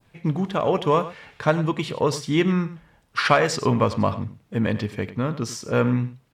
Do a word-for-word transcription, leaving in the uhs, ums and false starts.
Ein guter Autor kann wirklich aus jedem Scheiß irgendwas machen, im Endeffekt. Ne? Das, ähm,